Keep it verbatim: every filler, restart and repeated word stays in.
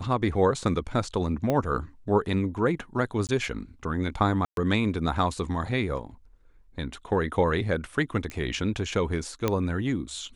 hobby horse and the pestle and mortar were in great requisition during the time I remained in the house of Marheyo, and Korikori had frequent occasion to show his skill in their use.